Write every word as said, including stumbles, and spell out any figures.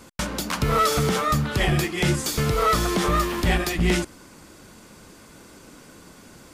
Canada Geese. Canada Geese.